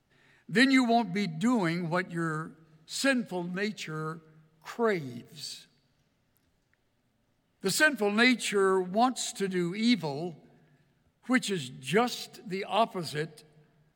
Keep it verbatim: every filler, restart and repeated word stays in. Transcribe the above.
then you won't be doing what your sinful nature craves. The sinful nature wants to do evil, which is just the opposite